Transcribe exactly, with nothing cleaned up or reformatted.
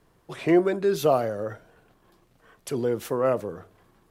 human desire to live forever.